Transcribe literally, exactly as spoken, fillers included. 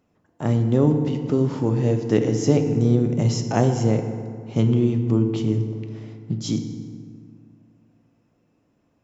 I know people who have the exact name as Isaac Henry Burkill, J.